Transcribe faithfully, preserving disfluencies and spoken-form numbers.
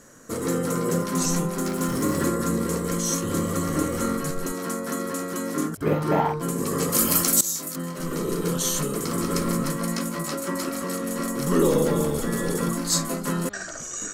Blood.